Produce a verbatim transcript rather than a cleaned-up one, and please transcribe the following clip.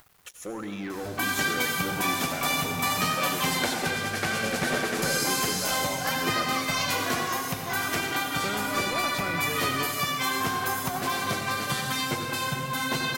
forty-year-old Easter egg nobody's found.